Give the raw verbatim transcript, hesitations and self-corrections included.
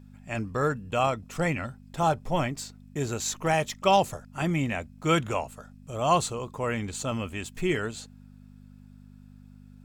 And bird dog trainer Todd Points is a scratch golfer. I mean a good golfer. But also, according to some of his peers,